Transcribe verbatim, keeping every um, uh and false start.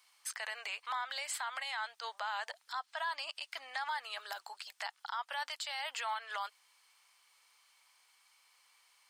ਇਸ ਕਰਨ ਦੇ ਮਾਮਲੇ ਸਾਹਮਣੇ ਆਉਣ ਤੋਂ ਬਾਅਦ ਆਪਰਾ ਨੇ ਇੱਕ ਨਵਾਂ ਨਿਯਮ ਲਾਗੂ ਕੀਤਾ। ਆਪਰਾ ਦੇ ਚੇਅਰ ਜੌਨ ਲੌਨ